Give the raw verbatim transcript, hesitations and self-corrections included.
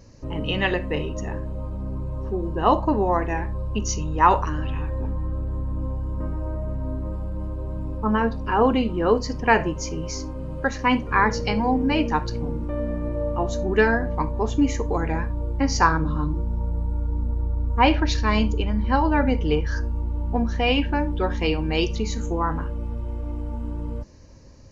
en innerlijk weten. Voel welke woorden iets in jou aanraken. Vanuit oude Joodse tradities verschijnt aartsengel Metatron als hoeder van kosmische orde en samenhang. Hij verschijnt in een helder wit licht, omgeven door geometrische vormen.